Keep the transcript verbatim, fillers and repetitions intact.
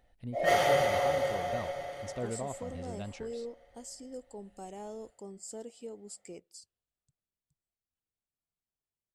and he kind of put him home for a belt and started off on his adventures. Su forma de juego ha sido comparado con Sergio Busquets.